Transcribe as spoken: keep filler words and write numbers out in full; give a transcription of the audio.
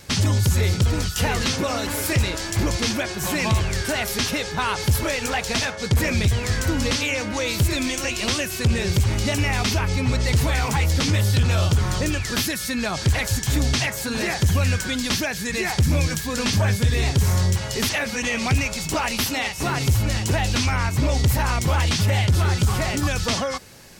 Deuce, Cali Bud, Senate, Brooklyn represented. Classic hip-hop, spreading like an epidemic through the airwaves, stimulating listeners. You're now rocking with that Crown Heights commissioner, in the position to execute excellence. Yes. Run up in your residence, yes. Murder for them presidents. It's evident, my niggas body snatch, body snatch. Platinumized, multi body catch. Body catch. You never heard